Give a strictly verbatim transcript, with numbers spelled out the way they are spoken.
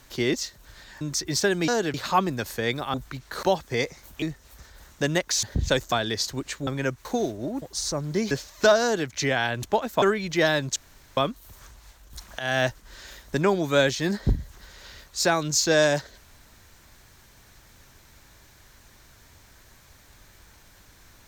kid. And instead of me humming the thing, I'll be bop it in the next Spotify list, which I'm going to pull Sunday, the third of Jan, Spotify three Jan one. Uh, the normal version sounds uh,